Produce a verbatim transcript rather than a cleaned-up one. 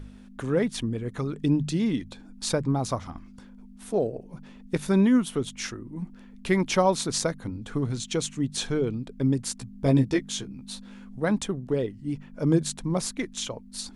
"Great miracle indeed," said Mazarin, "for, if the news was true, King Charles the Second, who has just returned amidst benedictions, went away amidst musket shots.